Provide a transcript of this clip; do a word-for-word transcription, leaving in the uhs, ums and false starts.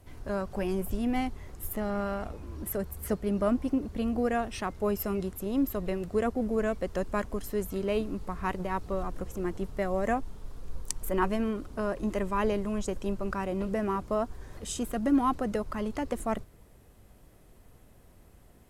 cu enzime, să, să, să o plimbăm prin, prin gură și apoi să o înghițim, să o bem gură cu gură pe tot parcursul zilei, un pahar de apă aproximativ pe oră, să nu avem uh, intervale lungi de timp în care nu bem apă și să bem o apă de o calitate foarte